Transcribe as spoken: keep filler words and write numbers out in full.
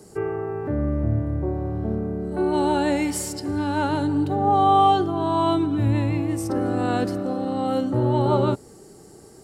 I stand all amazed at the love